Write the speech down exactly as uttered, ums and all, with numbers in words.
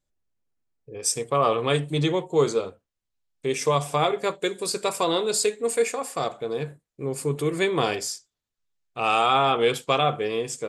É sem palavras. Mas me diga uma coisa, fechou a fábrica, pelo que você está falando, eu sei que não fechou a fábrica, né? No futuro vem mais. Ah, meus parabéns,